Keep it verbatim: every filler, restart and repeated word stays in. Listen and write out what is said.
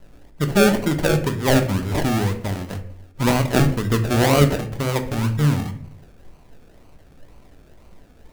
The first is help with labour to see your father, and I offer the provide a prayer from him.